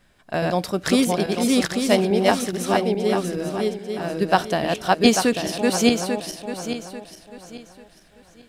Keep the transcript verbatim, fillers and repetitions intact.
Euh, d'entreprise et puis c'est animé par ces animés de partage. Et ceux qui se